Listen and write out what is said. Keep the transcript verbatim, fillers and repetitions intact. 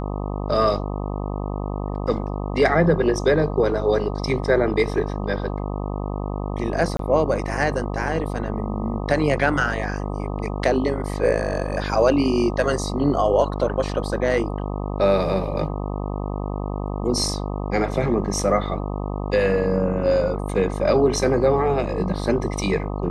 اه. طب دي عادة بالنسبة لك ولا هو النيكوتين فعلا بيفرق في دماغك؟ للأسف اه بقت عادة. انت عارف انا من تانية جامعة، يعني بنتكلم في حوالي ثماني سنين او اكتر بشرب سجاير. اه اه اه. بص، انا فاهمك الصراحة. آه في في اول سنة جامعة دخنت كتير.